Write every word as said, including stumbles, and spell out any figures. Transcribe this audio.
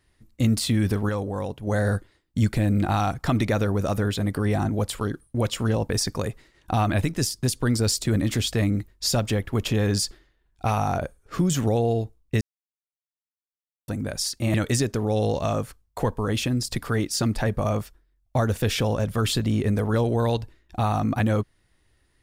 into the real world where you can uh, come together with others and agree on what's re- what's real, basically. Um, and I think this this brings us to an interesting subject, which is uh, whose role is this? And you know, is it the role of corporations to create some type of artificial adversity in the real world? Um, I know